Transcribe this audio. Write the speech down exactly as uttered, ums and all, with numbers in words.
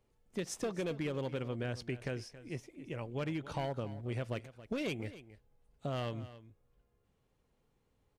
It's still going to be a little bit of a mess because, it's, you know, what do you call them? We have like wing. Um,